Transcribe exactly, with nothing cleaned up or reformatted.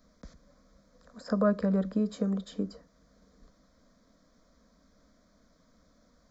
у собаки аллергия чем лечить